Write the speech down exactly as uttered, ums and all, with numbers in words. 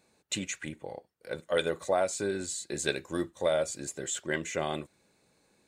teach people? Are there classes? Is it a group class? Is there Scrimshaw?